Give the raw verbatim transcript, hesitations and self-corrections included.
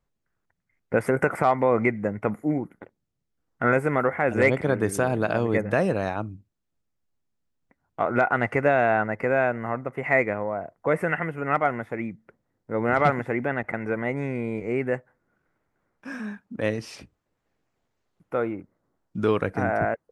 أسئلتك صعبة جدا، طب قول. أنا لازم أروح على فكرة دي أذاكر سهلة بعد أوي، كده. الدايرة يا عم. اه لا، أنا كده أنا كده النهاردة في حاجة. هو كويس إن احنا مش بنلعب على المشاريب. لو بنلعب على المشاريب أنا كان زماني. إيه ده؟ ماشي. طيب. دورك انت.